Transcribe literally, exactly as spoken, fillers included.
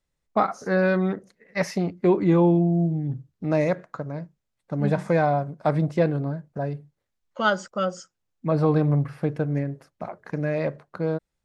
Pá, hum, é assim, eu, eu na época, né? Também já Hum, foi há, há vinte anos, não é? Por aí. quase, quase. Mas eu lembro-me perfeitamente, pá, que na época.